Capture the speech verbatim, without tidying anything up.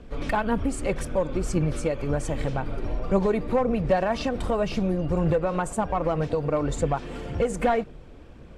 კანაფის ექსპორტის ინიციატივას ეხება. Როგორი ფორმით და რა შემთხვევაში მიუბრუნდება მას საპარლამენტო უმრავლესობა. ეს გაი